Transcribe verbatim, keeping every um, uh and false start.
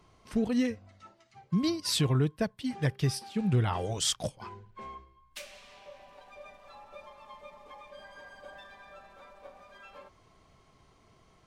Fourier mit sur le tapis la question de la Rose-Croix.